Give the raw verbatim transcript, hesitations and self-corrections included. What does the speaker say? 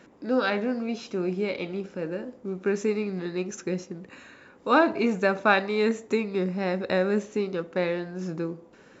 no I don't wish to hear any further we proceeding to the next question what is the funniest thing you have ever seen your parents do